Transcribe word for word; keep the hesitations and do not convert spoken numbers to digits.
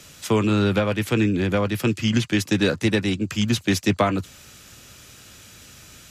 fundet, hvad var det for en, hvad var det for en pilespids, det der? Det der, det er ikke en pilespids, det er bare noget...